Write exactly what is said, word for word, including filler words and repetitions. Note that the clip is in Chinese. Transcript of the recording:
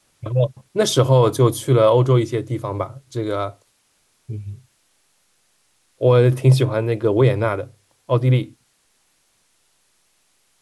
然后那时候就去了欧洲一些地方吧。这个，嗯，我挺喜欢那个维也纳的，奥地利。